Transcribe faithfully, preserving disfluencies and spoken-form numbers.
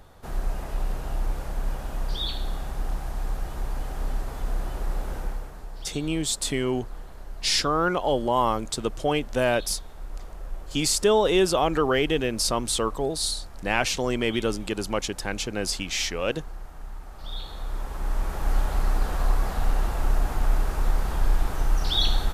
Continues to churn along to the point that he still is underrated in some circles. Nationally, maybe doesn't get as much attention as he should.